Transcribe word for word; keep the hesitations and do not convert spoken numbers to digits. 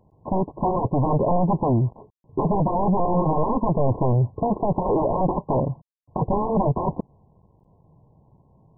Take care to prevent any disease. If you believe you need a laboratory, please consult your own doctor. Opinion is best